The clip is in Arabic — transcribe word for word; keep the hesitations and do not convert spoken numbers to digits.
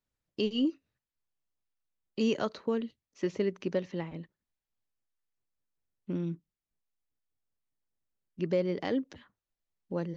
ايه ايه اطول سلسلة جبال في العالم؟ مم. جبال الألب ولا